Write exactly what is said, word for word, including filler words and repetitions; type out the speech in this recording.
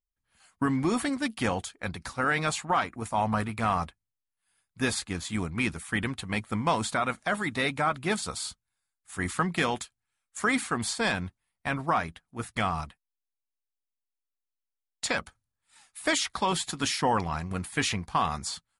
removing the guilt and declaring us right with Almighty God. This gives you and me the freedom to make the most out of every day God gives us, free from guilt, free from sin, and right with God. Tip: fish close to the shoreline when fishing ponds,